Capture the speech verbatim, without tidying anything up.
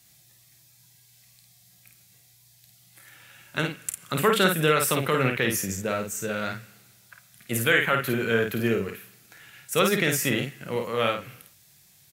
And unfortunately, there are some corner cases that uh, it's very hard to, uh, to deal with. So as you can see, uh,